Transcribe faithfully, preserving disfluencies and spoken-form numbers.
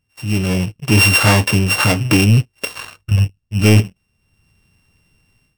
you know, this is how things have been. They